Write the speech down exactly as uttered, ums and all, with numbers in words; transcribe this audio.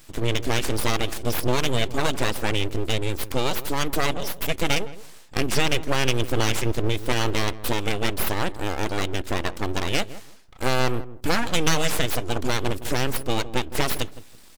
Communications outage this morning. We apologise for any inconvenience caused. Timetables, ticketing and journey planning information can be found at uh, their website, uh, adelaide metro dot com dot a u. Um, apparently no issues at the Department of Transport, but just a